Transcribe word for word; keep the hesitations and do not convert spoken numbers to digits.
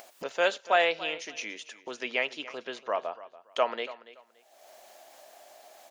The first player he introduced was the Yankee Clippers brother, Dominic